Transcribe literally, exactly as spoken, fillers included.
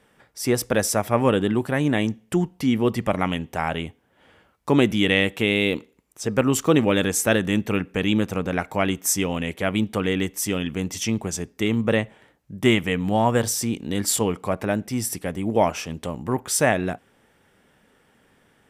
si è espressa a favore dell'Ucraina in tutti i voti parlamentari. Come dire che se Berlusconi vuole restare dentro il perimetro della coalizione che ha vinto le elezioni il venticinque settembre, deve muoversi nel solco atlantistica di Washington, Bruxelles